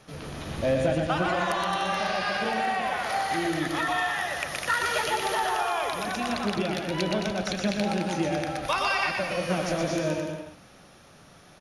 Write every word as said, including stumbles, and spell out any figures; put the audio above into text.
Marcina Kubiak wychodzi na trzecią pozycję, a to oznacza, że